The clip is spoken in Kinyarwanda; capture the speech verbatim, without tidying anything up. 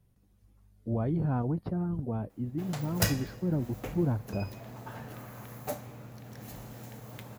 uwayihawe cyangwa izindi mpamvu zishobora guturaka